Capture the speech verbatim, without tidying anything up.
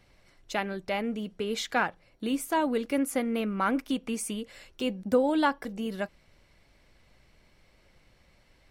channel ਦਸ ਦੀ ਪੇਸ਼ਕਾਰ ਲੀਸਾ Wilkinson ਨੇ ਮੰਗ ਕੀਤੀ ਸੀ ਕਿ ਦੋ ਲੱਖ ਦੀ